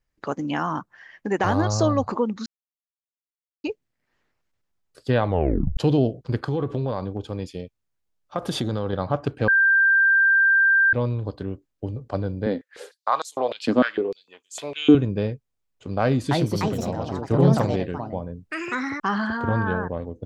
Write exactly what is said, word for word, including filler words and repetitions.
있거든요. 근데 나는 솔로 아, 그건 무슨 얘기? 그게 아마, 저도 근데 그거를 본 건 아니고, 저는 이제 하트 시그널이랑 하트 페어 이런 것들을 본- 봤는데, 나는 솔로는 제가 알기로는 이제 싱글인데, 좀 나이 나이 있으신 분들이 있으신 분들이 나와가지고 나와가지고 결혼 결혼 상대를 상대를 구하는 구하는 아, 그런 아, 내용으로 알고 있거든요.